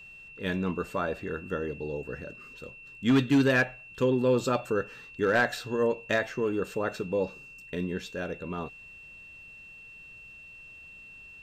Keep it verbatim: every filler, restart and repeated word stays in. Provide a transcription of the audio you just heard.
and number five here, variable overhead. So you would do that, total those up for your actual, actual, your flexible, and your static amount.